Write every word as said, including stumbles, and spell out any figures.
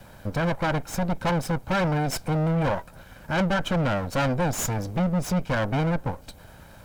Democratic City Council primaries in New York. I'm Bertrand Knowles, and this is B B C Caribbean Report.